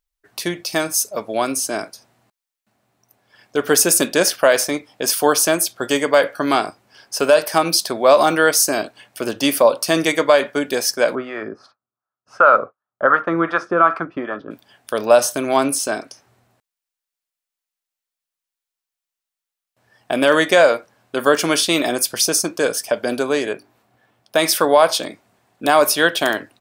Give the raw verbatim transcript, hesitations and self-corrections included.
two-tenths of one cent. The persistent disk pricing is four cents per gigabyte per month, so that comes to well under a cent for the default ten gigabyte boot disk that we use. So, everything we just did on Compute Engine for less than one cent. And there we go. The virtual machine and its persistent disk have been deleted. Thanks for watching. Now it's your turn.